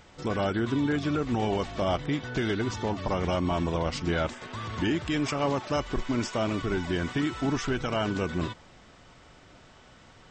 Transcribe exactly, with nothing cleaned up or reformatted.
Radio dinleyiciler Novat'taki tegelik stol programmamıza başlayar. Büyük Gençagavatlar Türkmenistan'ın prezidenti Uruş veteranlarının